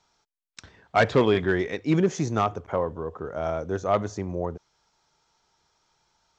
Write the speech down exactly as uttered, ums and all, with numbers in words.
I totally agree. And even if she's not the power broker, uh, there's obviously more than